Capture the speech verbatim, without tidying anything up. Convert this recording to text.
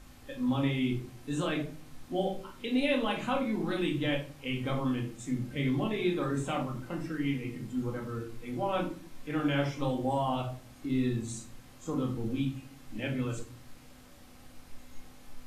and money is like, well, in the end, like, how do you really get a government to pay money? They're a sovereign country, they can do whatever they want. International law is sort of a weak, nebulous